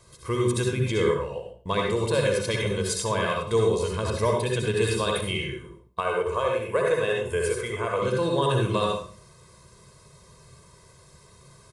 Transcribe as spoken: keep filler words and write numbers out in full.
Proved to be durable. My daughter has taken this toy outdoors and has dropped it and it is like new. I would highly recommend this if you have a little one who loves